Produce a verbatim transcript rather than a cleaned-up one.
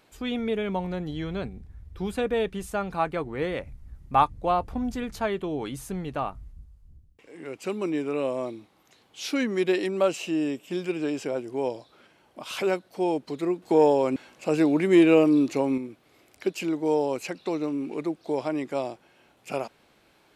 수입미를 먹는 이유는 두세 배 비싼 가격 외에 맛과 품질 차이도 있습니다. 젊은이들은 수입밀의 입맛이 길들여져 있어가지고 하얗고 부드럽고, 사실 우리 밀은 좀 거칠고 색도 좀 어둡고 하니까 잘